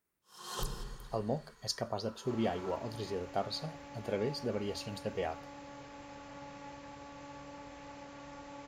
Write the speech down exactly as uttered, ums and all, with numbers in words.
El moc és capaç d'absorbir aigua o deshidratar-se a través de variacions de pH.